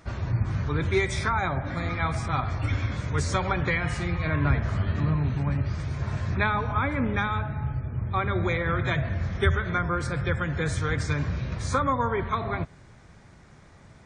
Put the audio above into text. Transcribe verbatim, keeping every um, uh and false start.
Will it be a child playing outside or someone dancing in a nightclub? Oh, boy. Now, I am not unaware that different members have different districts, and some of our Republican